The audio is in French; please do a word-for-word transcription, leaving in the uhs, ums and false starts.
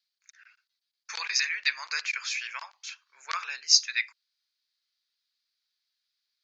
Pour les élus des mandatures suivantes, voir la liste des